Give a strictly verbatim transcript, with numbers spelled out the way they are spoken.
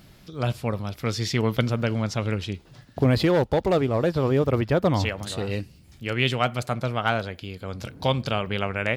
les formes, però sí, sí, ho he pensat de començar a fer-ho així. Coneixíeu el poble Vilablareix? L'havíeu trepitjat o no? Sí, home, clar. Sí. Jo havia jugat bastantes vegades aquí contra, contra el Vilablareix.